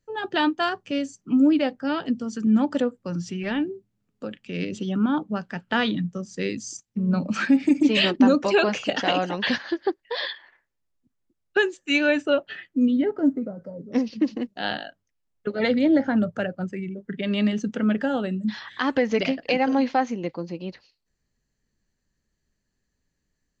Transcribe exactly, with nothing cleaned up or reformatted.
Una planta que es muy de acá, entonces no creo que consigan, porque se llama huacataya, entonces no, Sí, no, no tampoco creo he que escuchado haya nunca. consigo eso, ni yo consigo acá eso. Ah, lugares bien lejanos para conseguirlo, porque ni en el supermercado venden. Ah, pensé Ya, que era muy entonces, fácil de conseguir.